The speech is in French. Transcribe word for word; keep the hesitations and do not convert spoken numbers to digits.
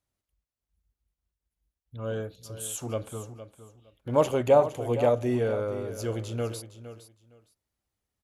Ouais, ça me saoule un peu. Mais moi, je regarde pour regarder euh, The Originals.